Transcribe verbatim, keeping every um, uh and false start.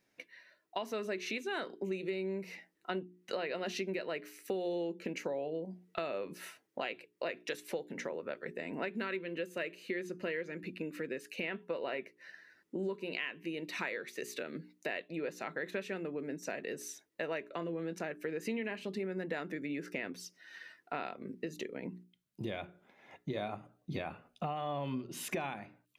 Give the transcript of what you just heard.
Also, it's like she's not leaving on like unless she can get like full control of like like just full control of everything. Like not even just like here's the players I'm picking for this camp, but like looking at the entire system that U S soccer, especially on the women's side, is like on the women's side for the senior national team and then down through the youth camps um, is doing. Yeah. Yeah. Yeah. Um, Sky,